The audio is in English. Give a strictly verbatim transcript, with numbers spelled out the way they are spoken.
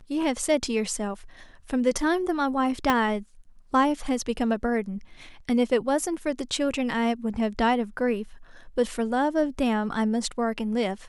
You have said to yourself, "From the time that my wife died, life has become a burden, and if it wasn't for the children I would have died of grief, but for love of them I must work and live."